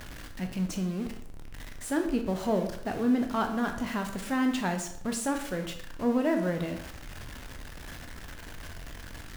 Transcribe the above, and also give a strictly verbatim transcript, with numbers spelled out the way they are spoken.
I continued. Some people hold that women ought not to have the franchise or suffrage or whatever it is.